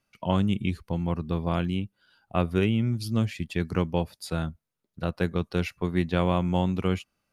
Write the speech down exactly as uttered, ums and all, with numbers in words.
Oni ich pomordowali, a wy im wznosicie grobowce. Dlatego też powiedziała mądrość: